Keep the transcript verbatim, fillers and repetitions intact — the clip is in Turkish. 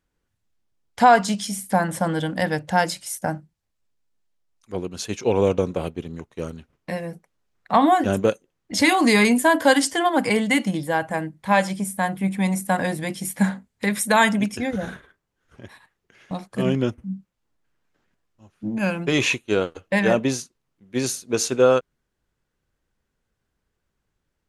Tacikistan sanırım. Evet, Tacikistan. Vallahi mesela hiç oralardan da haberim yok yani. Evet. Ama Yani ben şey oluyor, insan karıştırmamak elde değil zaten. Tacikistan, Türkmenistan, Özbekistan. Hepsi de aynı bitiyor ya. aynen. Afganistan. Bilmiyorum. Değişik ya. Yani Evet. biz biz mesela